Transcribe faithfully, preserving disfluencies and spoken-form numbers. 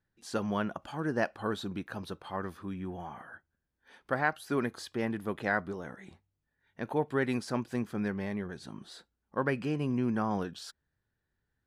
someone, a part of that person becomes a part of who you are, perhaps through an expanded vocabulary, incorporating something from their mannerisms, or by gaining new knowledge.